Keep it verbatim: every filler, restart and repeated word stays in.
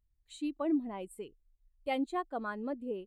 क्षी पण म्हणायचे. त्यांच्या कमांमध्ये